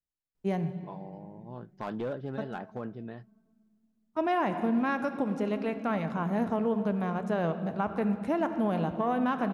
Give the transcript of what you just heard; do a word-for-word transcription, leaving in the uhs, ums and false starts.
เรียนอ๋อสอนเยอะใช่ไหมก็หลายคนใช่ไหมก็ไม่หลายคนมากก็กลุ่มจะเล็กๆหน่อยอะค่ะถ้าเขารวมกันมาก็จะรับกันแค่หลักหน่วยแหละเพราะว่ามากกัน